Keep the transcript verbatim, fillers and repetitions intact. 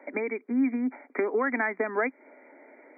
It made it easy to organize them right